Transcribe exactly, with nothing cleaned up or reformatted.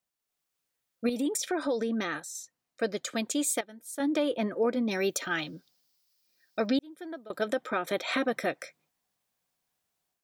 Readings for Holy Mass for the twenty-seventh Sunday in Ordinary Time. A reading from the book of the prophet Habakkuk.